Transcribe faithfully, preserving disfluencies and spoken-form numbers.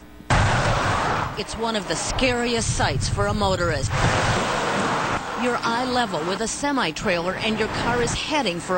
It's one of the scariest sights for a motorist. You're eye level with a semi-trailer and your car is heading for